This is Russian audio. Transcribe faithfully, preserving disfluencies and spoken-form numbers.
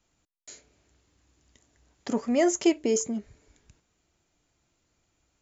трухменские песни